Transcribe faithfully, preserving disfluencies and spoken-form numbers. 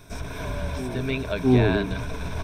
Stimming again. Ooh.